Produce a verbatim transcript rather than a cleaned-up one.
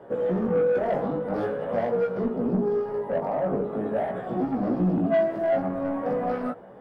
The harvest is actually